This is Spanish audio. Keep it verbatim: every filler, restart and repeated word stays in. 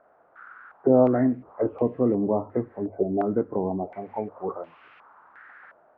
Golang es otro lenguaje funcional de programación concurrente.